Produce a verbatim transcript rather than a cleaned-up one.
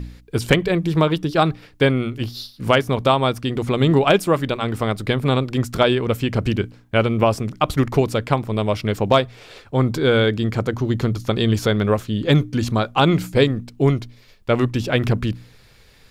Es fängt endlich mal richtig an, denn ich weiß noch damals gegen Doflamingo, als Ruffy dann angefangen hat zu kämpfen, dann ging es drei oder vier Kapitel. Ja, dann war es ein absolut kurzer Kampf und dann war es schnell vorbei. Und äh, gegen Katakuri könnte es dann ähnlich sein, wenn Ruffy endlich mal anfängt und da wirklich ein Kapitel